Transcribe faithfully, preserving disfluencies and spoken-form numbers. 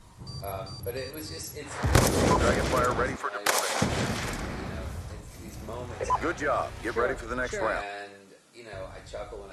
Um, but it was just, it's... Dragonfire ready for deployment. You know, it's these moments... Good job. Get sure, ready for the next sure. round. And, you know, I chuckle when